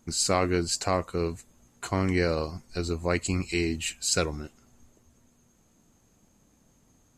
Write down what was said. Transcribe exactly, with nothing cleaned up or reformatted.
The sagas talk of Konghelle as a Viking Age settlement.